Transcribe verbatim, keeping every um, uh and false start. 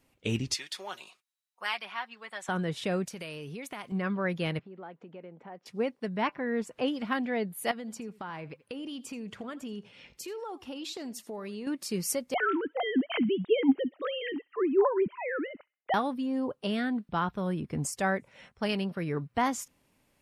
eighty-two twenty. Glad to have you with us on the show today. Here's that number again if you'd like to get in touch with the Beckers, eight hundred, seven two five, eight two two zero. Two locations for you to sit down with them and begin to plan for your retirement. Bellevue and Bothell, you can start planning for your best